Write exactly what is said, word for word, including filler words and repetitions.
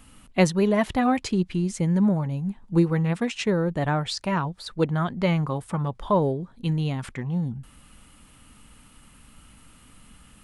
As we left our teepees in the morning, we were never sure that our scalps would not dangle from a pole in the afternoon.